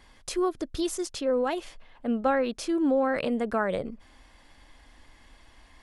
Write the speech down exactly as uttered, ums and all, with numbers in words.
two of the pieces to your wife and bury two more in the garden.